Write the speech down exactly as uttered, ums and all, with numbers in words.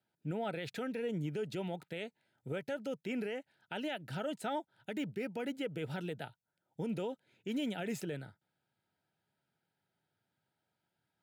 ᱱᱚᱣᱟ ᱨᱮᱥᱴᱩᱨᱮᱱᱴ ᱨᱮ ᱧᱤᱫᱟᱹ ᱡᱚᱢ ᱚᱠᱛᱮ ᱳᱭᱮᱴᱟᱨ ᱫᱚ ᱛᱤᱱᱨᱮ ᱟᱞᱮᱭᱟᱜ ᱜᱷᱟᱨᱚᱸᱡᱽ ᱥᱟᱶ ᱟᱹᱰᱤ ᱵᱮᱼᱵᱟᱹᱲᱤᱡᱼᱮ ᱵᱮᱣᱦᱟᱨ ᱞᱮᱫᱟ ᱩᱱᱫᱚ ᱤᱧᱤᱧ ᱟᱹᱲᱤᱥ ᱞᱮᱱᱟ ᱾